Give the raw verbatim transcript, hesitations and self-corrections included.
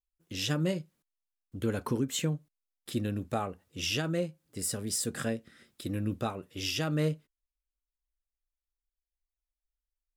jamais de la corruption, qui ne nous parle jamais des services secrets, qui ne nous parle jamais